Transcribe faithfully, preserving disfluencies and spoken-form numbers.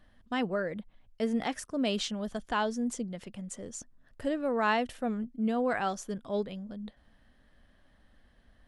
My word is an exclamation with a thousand significances. Could have arrived from nowhere else than Old England.